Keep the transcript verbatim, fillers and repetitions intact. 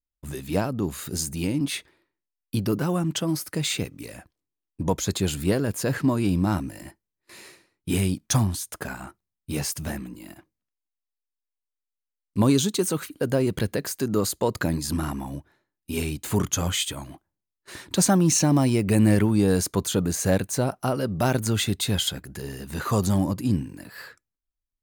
wywiadów, zdjęć i dodałam cząstkę siebie, bo przecież wiele cech mojej mamy, jej cząstka jest we mnie. Moje życie co chwilę daje preteksty do spotkań z mamą, jej twórczością. Czasami sama je generuję z potrzeby serca, ale bardzo się cieszę, gdy wychodzą od innych.